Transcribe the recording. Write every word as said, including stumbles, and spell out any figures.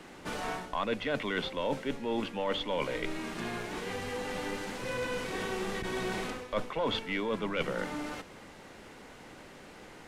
On a gentler slope, it moves more slowly. A close view of the river.